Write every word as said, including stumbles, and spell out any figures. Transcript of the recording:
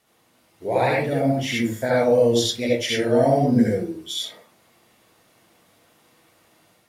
Why don't you fellows get your own news?